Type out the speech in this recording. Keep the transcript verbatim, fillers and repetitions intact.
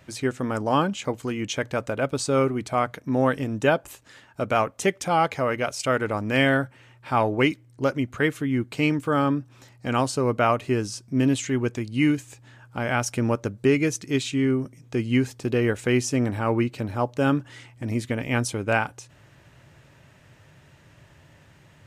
I was here for my launch. Hopefully you checked out that episode. We talk more in depth about TikTok, how I got started on there, how Wait, Let Me Pray For You came from, and also about his ministry with the youth. I ask him what the biggest issue the youth today are facing and how we can help them, and he's going to answer that.